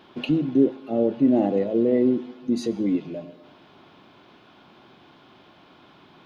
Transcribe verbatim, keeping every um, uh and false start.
Kid a ordinare a lei di seguirla.